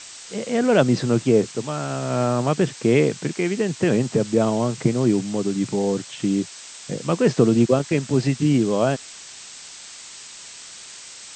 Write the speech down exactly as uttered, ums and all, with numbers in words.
E, e allora mi sono chiesto, ma, ma perché? Perché evidentemente abbiamo anche noi un modo di porci, eh, ma questo lo dico anche in positivo, eh.